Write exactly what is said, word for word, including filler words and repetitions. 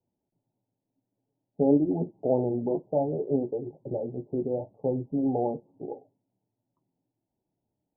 Handy was born in Wiltshire, England and educated at Clayton Moor School.